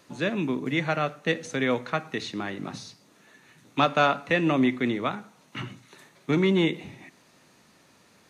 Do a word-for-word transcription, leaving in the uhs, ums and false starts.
全部売り払ってそれを買ってしまいます。また天の御国は海に